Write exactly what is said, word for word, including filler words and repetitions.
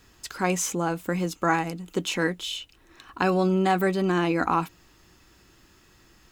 Christ's love for his bride, the church. I will never deny your offer.